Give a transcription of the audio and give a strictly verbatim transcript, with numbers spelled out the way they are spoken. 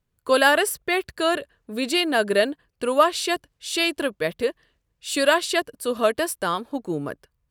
کولارس پٮ۪ٹھ کٔر وجے نگرن ترواہ شیتھ شیٚیہِ ترٕہ پٮ۪ٹھٕ شُراہ شیتھ ژُہأٹھس تام حکوٗمت۔